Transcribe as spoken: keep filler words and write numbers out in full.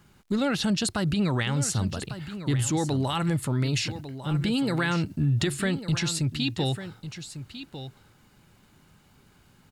We learn a ton just by being around somebody. Being we absorb somebody. a lot of information. On um, being information. around different, being interesting, around people, different interesting people